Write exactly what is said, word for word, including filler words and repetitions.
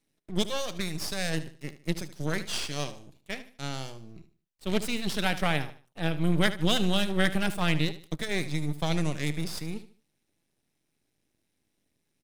with all that being said, it, it's a great show. Okay. Um, so what season should I try out? I mean, where, one, one, where can I find it? Okay, you can find it on A B C.